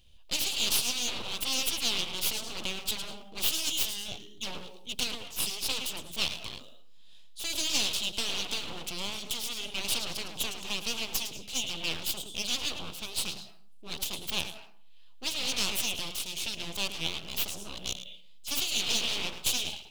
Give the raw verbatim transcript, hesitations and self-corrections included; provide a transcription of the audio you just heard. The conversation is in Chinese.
而且也是我在这个人的生活当中，我是一直有一个持续存在的。书中有提到一个，我觉得就是描写我这种状态非常精辟的描述，也就是我分享我存在，我想要把自己的情绪留在他人的生活内。其实也没有人去